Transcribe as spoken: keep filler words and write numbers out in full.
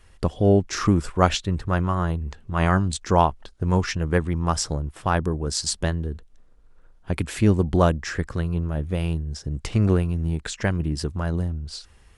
The whole truth rushed into my mind. My arms dropped. The motion of every muscle and fiber was suspended. I could feel the blood trickling in my veins and tingling in the extremities of my limbs.